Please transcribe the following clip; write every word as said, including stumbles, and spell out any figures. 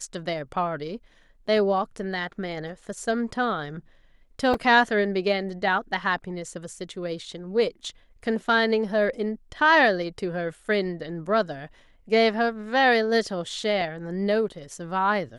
last of their party, they walked in that manner for some time, till Catherine began to doubt the happiness of a situation which, confining her entirely to her friend and brother, gave her very little share in the notice of either.